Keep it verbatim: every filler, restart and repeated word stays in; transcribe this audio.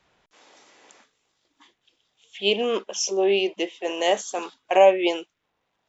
фильм с луи де фюнесом раввин